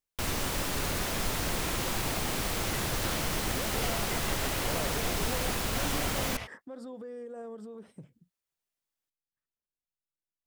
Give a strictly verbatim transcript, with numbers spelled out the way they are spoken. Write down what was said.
مرزوبي لا مرزوبي.